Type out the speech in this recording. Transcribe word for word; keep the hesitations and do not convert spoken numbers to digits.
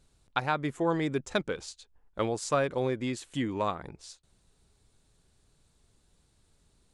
I have before me The Tempest, and will cite only these few lines.